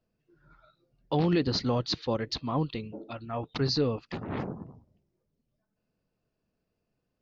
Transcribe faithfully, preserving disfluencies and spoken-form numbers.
Only the slots for its mounting are now preserved.